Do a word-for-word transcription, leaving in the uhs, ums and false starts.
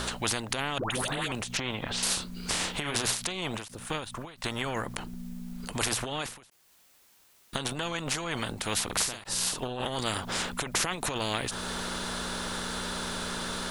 was endowed with immense genius. He was esteemed as the first wit in Europe, but his wife was, and no enjoyment or success or honour could tranquillize